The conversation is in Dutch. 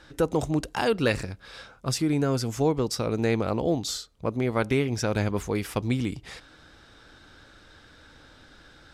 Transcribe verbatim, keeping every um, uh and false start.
dat nog moet uitleggen. Als jullie nou eens een voorbeeld zouden nemen aan ons, wat meer waardering zouden hebben voor je familie.